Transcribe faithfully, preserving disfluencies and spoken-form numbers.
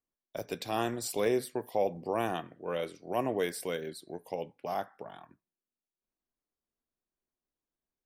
At the time, slaves were called brown, whereas runaway slaves were called black-brown.